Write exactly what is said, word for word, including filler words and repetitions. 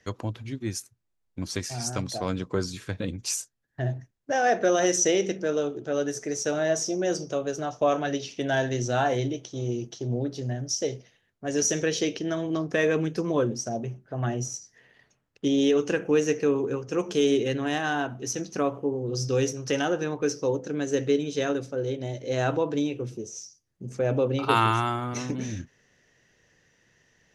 Meu ponto de vista. Não sei se Ah, estamos tá. falando de coisas diferentes. Não, é pela receita e pela, pela descrição é assim mesmo. Talvez na forma ali de finalizar ele que, que mude, né? Não sei. Mas eu sempre achei que não, não pega muito molho, sabe? Fica mais. E outra coisa que eu, eu troquei, é, não é a. Eu sempre troco os dois, não tem nada a ver uma coisa com a outra, mas é berinjela, eu falei, né? É a abobrinha que eu fiz. Foi a abobrinha que eu fiz. Ah,